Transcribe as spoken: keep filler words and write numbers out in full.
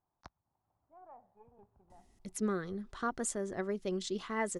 It's mine. Papa says everything she has